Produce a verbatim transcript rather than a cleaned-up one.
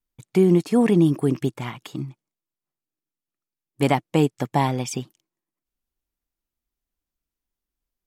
tyynyt juuri niin kuin pitääkin. Vedä peitto päällesi.